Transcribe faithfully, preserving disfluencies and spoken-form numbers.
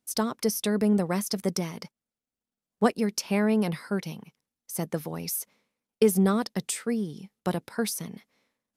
Stop disturbing the rest of the dead. What you're tearing and hurting, said the voice, is not a tree, but a person.